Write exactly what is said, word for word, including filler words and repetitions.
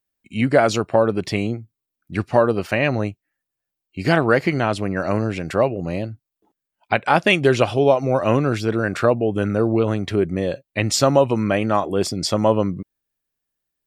you guys are part of the team. You're part of the family. You got to recognize when your owner's in trouble, man. I, I think there's a whole lot more owners that are in trouble than they're willing to admit. And some of them may not listen. Some of them,